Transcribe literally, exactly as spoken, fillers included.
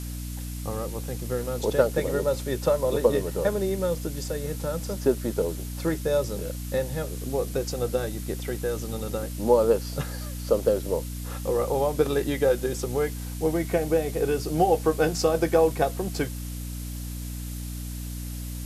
All right, well, thank you very much, well, Jack. Thank, thank you very much for your time. I'll no let you. How many emails did you say you had to answer? Said three thousand. three thousand? Yeah. And how? What? That's in a day? You'd get three thousand in a day? More or less. Sometimes more. All right, well, I better let you go do some work. When we came back, it is more from inside the Gold Cup from two.